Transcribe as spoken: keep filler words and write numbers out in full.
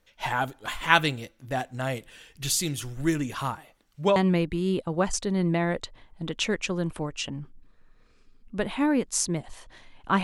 have having it that night just seems really high. Well, and may be a Weston in merit and a Churchill in fortune. But Harriet Smith,